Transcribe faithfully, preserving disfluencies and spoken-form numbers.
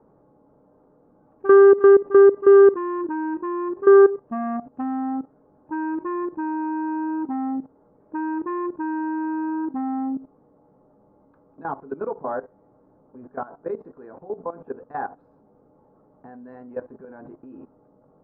Now, for the middle part, we've got basically a whole bunch of F's, and then you have to go down to E.